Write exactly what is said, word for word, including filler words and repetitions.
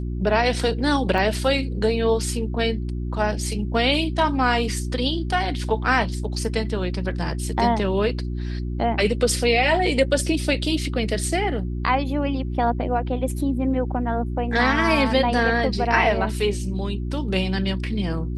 Braia foi. Não, o Braia foi, ganhou cinquenta qua- cinquenta mais trinta ele ficou. Ah, ele ficou com setenta e oito é verdade. setenta É, e oito é. Aí depois foi ela, e depois quem foi? Quem ficou em terceiro? A Julie, porque ela pegou aqueles quinze mil quando ela foi Ah, é na, na Ilha com o verdade. Ah, ela Brian. fez muito bem, na minha opinião.